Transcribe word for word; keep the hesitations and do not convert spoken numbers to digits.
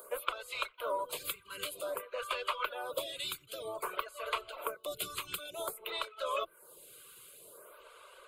Despacito, firma las paredes de tu laberinto. Voy a hacer de tu cuerpo todo un manuscrito.